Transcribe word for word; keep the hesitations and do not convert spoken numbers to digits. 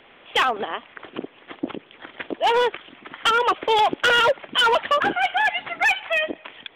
Down there. Uh, ow, my foot. Ow! Ow, I can't. Oh my God, it's a rapist!